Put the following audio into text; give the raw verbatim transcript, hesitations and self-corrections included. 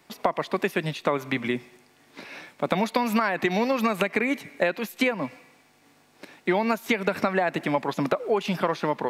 Папа, что ты сегодня читал из Библии? Потому что он знает, ему нужно закрыть эту стену. И он нас всех вдохновляет этим вопросом. Это очень хороший вопрос.